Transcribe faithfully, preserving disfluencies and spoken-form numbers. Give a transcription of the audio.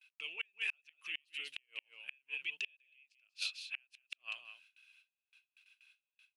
The wind has increased to a gale and will be dead against us, answered Tom.